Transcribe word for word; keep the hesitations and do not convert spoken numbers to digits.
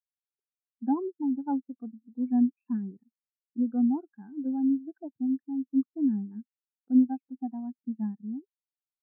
Dom znajdował się pod wzgórzem Shire. Jego norka była niezwykle piękna i funkcjonalna, ponieważ posiadała spiżarnię,